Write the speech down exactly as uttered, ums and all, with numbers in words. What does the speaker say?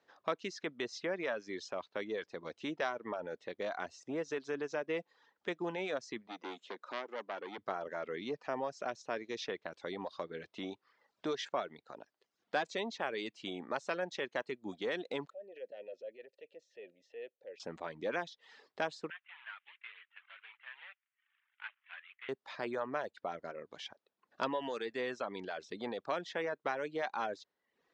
حاکی است که بسیاری از زیرساخت‌های ارتباطی در مناطق اصلی زلزله زده به گونه‌ای آسیب دیده‌ای که کار را برای برقراری تماس از طریق شرکت‌های مخابراتی دشوار می‌کند. در چنین شرایطی مثلا شرکت گوگل امکانی را در نظر گرفته که سرویس پرسن فایندرش در صورت نبود اتصال به اینترنت از طریق پیامک برقرار باشد. اما مورد زمین لرزه نپال شاید برای ارج